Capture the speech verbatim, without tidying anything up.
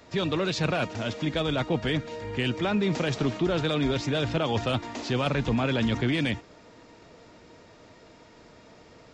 Dolores Serrat ha explicado en la COPE que el plan de infraestructuras de la Universidad de Zaragoza se va a retomar el año que viene.